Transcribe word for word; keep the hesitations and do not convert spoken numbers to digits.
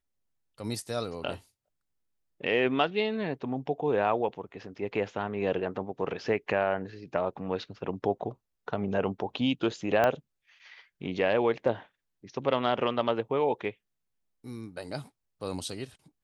¿Comiste algo o qué? Ah, eh, más bien eh, tomé un poco de agua porque sentía que ya estaba mi garganta un poco reseca, necesitaba como descansar un poco, caminar un poquito, estirar y ya de vuelta. ¿Listo para una ronda más de juego o qué? Mm, venga, podemos seguir.